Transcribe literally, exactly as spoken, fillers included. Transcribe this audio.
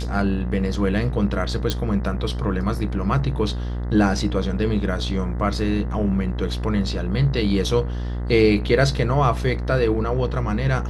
al Venezuela encontrarse pues como en tantos problemas diplomáticos, la situación de migración, parce, aumentó exponencialmente, y eso, eh, quieras que no, afecta de una u otra manera